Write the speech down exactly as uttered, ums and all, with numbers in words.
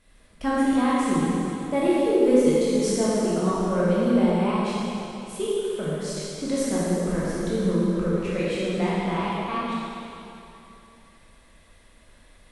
Comes the axiom that if you visit to discover the author of any bad action, seek first to discover the person to whom the perpetration of that bad action